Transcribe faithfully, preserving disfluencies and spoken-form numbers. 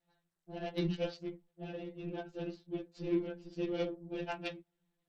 Interesting, interesting, with zero to zero, with nothing.